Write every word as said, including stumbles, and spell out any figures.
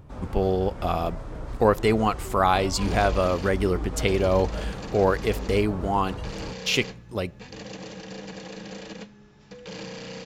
Uh, or if they want fries, you have a regular potato. Or if they want chick like